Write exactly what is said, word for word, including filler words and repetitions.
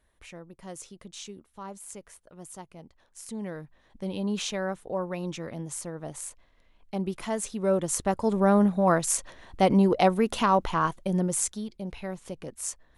because he could shoot five-sixths of a second sooner than any sheriff or ranger in the service, and because he rode a speckled roan horse that knew every cow path in the mesquite and pear thickets,